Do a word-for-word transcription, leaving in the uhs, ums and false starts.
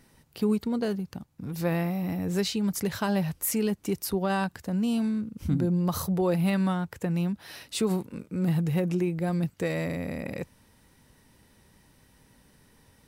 כי הוא התמודד איתה. וזה שהיא מצליחה להציל את יצוריה הקטנים, במחבואיהם הקטנים, שוב, מהדהד לי גם את...